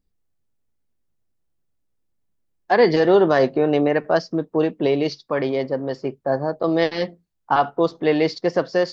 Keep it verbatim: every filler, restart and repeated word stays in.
अरे जरूर भाई, क्यों नहीं। मेरे पास में पूरी प्लेलिस्ट पड़ी है। जब मैं सीखता था तो मैं आपको उस प्लेलिस्ट के सबसे